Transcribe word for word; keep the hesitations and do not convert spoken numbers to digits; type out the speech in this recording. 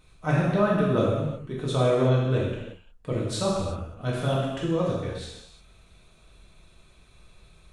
I had dined alone because I arrived late, but at supper I found two other guests.